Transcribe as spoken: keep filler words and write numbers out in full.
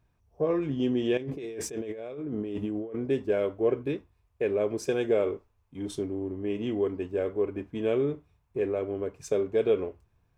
hol yimiyanke e Sénégal meeɗi wonde jagorde e laamu Sénégal. Youssou Ndour meeɗi wonde jagorde pinal e laamu Macky Sall gadano.